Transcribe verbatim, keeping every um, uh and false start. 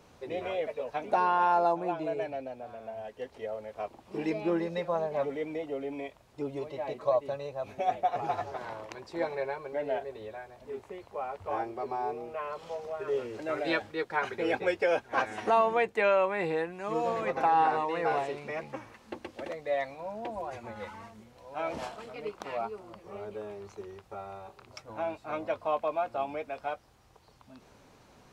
นี่นี่ตาเราไม่ดีนั่นนั่นนั่นนั่นเขียวๆนะครับอยู่ริมอยู่ริมนี่พอแล้วครับอยู่ริมนี้อยู่ริมนี้อยู่อยู่ติดติดขอบทางนี้ครับมันเชื่องเลยนะมันไม่ไม่หนีแล้วนะอยู่ซีกขวาก่อนประมาณน้ำมองว่าเรียบเรียบข้างไปยังไม่เจอเราไม่เจอไม่เห็นโอ้ยตาเราไม่ไหวไว้แดงๆโอ้ยไม่เห็นมันกระดิกตัวแดงสีฟ้าห่างจากคอประมาณสองเมตรนะครับ